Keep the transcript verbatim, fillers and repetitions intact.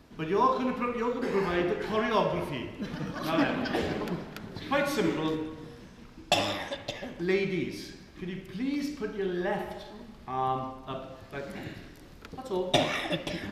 But you're going to, you're going to provide the choreography. Now, it's quite simple. Ladies, could you please put your left arm up like that? That's all.